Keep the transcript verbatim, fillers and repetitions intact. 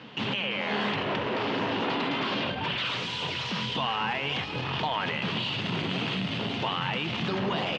Air by Onyx. By the way.